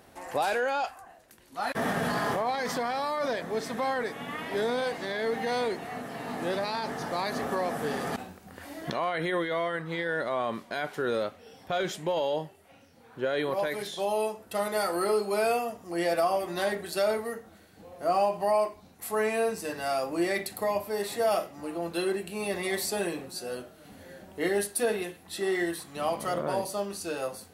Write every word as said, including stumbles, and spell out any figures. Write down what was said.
Light her up. Light her up. All right, so how are they? What's the verdict? Good, there we go. Good hot, spicy crawfish. All right, here we are in here um, after the post boil. Joe, you want to take us? Boil turned out really well. We had all the neighbors over. They all brought friends, and uh, we ate the crawfish up. And we're gonna do it again here soon. So here's to you. Cheers. And y'all try to boil some yourselves.